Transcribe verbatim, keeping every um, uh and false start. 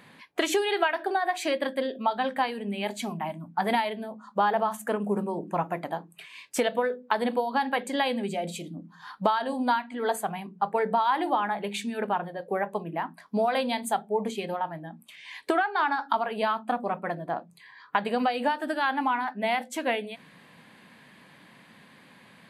തൃശൂരിൽ വടക്കുംനാഥ ക്ഷേത്രത്തിൽ മകൾക്കായി ഒരു നേർച്ച ഉണ്ടായിരുന്നു. അതിനായിരുന്നു ബാലഭാസ്കറും കുടുംബവും പുറപ്പെട്ടത്. ചിലപ്പോൾ അതിന് പോകാൻ പറ്റില്ല എന്ന് വിചാരിച്ചിരുന്നു. ബാലുവും നാട്ടിലുള്ള സമയം. അപ്പോൾ ബാലുവാണ് ലക്ഷ്മിയോട് പറഞ്ഞത്, കുഴപ്പമില്ല മോളെ, ഞാൻ സപ്പോർട്ട് ചെയ്തോളാം എന്ന്. തുടർന്നാണ് അവർ യാത്ര പുറപ്പെടുന്നത്. അധികം വൈകാത്തത് കാരണമാണ് നേർച്ച കഴിഞ്ഞ്